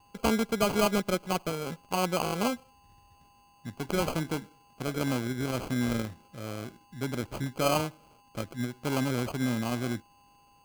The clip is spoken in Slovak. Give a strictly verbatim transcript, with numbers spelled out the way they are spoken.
Tam by teda žiadne prekvapenie, alebo áno? No, pokiaľ som to programové vyhlásenie e, dobre čítal, tak podľa môjho osobného názoru